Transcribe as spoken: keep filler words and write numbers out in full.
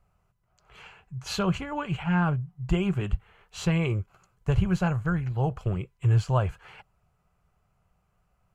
So here we have David saying that he was at a very low point in his life.